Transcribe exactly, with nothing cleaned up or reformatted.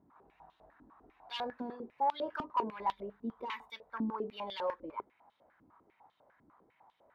Tanto el público como la crítica aceptó muy bien la ópera.